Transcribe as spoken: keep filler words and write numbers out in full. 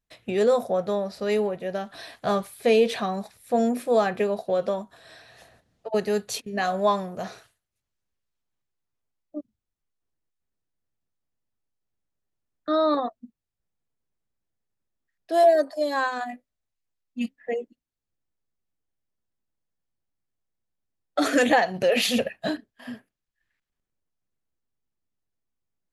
娱乐活动，所以我觉得呃非常丰富啊，这个活动我就挺难忘的。嗯，对呀，对呀，你可以懒得是。